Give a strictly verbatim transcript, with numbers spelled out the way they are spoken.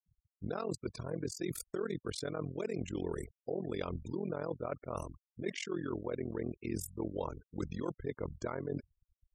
Now's the time to save thirty percent on wedding jewelry, only on Blue Nile dot com. Make sure your wedding ring is the one with your pick of diamond,